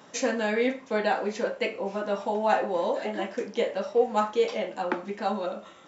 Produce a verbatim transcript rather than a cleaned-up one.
product which will take over the whole wide world and I could get the whole market and I will become a